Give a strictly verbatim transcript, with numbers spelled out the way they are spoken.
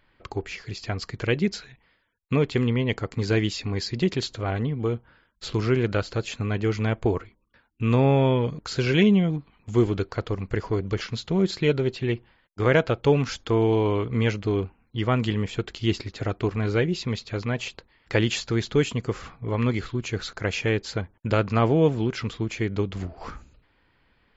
к общехристианской традиции, но, тем не менее, как независимые свидетельства, они бы служили достаточно надежной опорой. Но, к сожалению, выводы, к которым приходит большинство исследователей, говорят о том, что между Евангелиями все-таки есть литературная зависимость, а значит, количество источников во многих случаях сокращается до одного, в лучшем случае до двух.